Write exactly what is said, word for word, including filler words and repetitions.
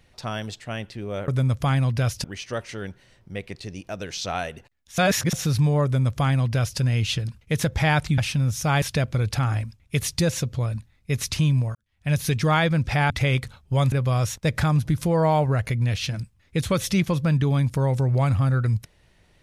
times trying to uh, than the final dest- restructure and make it to the other side. This is more than the final destination. It's a path you action a side step at a time. It's discipline. It's teamwork. And it's the drive and path take one of us that comes before all recognition. It's what Stifel's been doing for over one hundred